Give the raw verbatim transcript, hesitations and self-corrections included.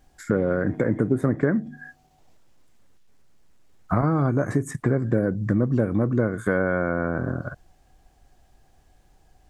فانت انت بتقول سنه كام؟ اه لا، ست ست آلاف ده ده مبلغ مبلغ آه